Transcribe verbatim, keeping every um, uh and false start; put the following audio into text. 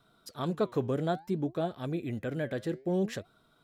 आमकां खबर नात तीं बुकां आमी इंटरनॅटाचेर पळोवंक शकतात.